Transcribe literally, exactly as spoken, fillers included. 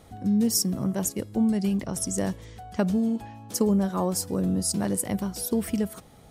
müssen und was wir unbedingt aus dieser Tabuzone rausholen müssen, weil es einfach so viele Frauen